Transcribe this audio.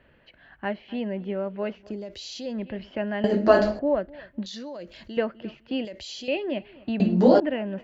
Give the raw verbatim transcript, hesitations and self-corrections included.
Афина, деловой стиль общения, профессиональный подход. Джой, легкий стиль общения и бодрое настроение.